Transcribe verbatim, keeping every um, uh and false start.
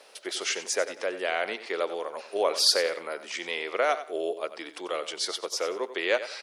spesso scienziati italiani che lavorano o al CERN di Ginevra o addirittura all'Agenzia Spaziale Europea